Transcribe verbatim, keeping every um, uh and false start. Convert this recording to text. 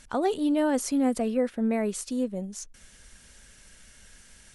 I'll let you know as soon as I hear from Mary Stevens.